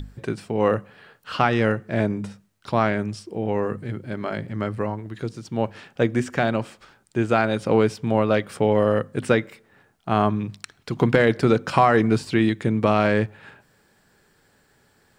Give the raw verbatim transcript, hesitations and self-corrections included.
for higher end clients, or am I am I wrong? Because it's more like this kind of design. It's always more like for it's like um, to compare it to the car industry. You can buy